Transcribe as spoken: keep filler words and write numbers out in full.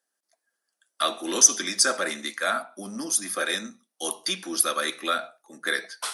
El color s'utilitza per indicar un ús diferent o tipus de vehicle concret.